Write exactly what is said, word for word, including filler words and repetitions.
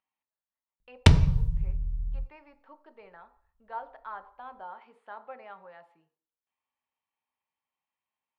ਇੱਥੇ ਉੱਥੇ ਕਿਤੇ ਵੀ ਥੁੱਕ ਦੇਣਾ ਗਲਤ ਆਦਤਾਂ ਦਾ ਹਿੱਸਾ ਬਣਿਆ ਹੋਇਆ ਸੀ।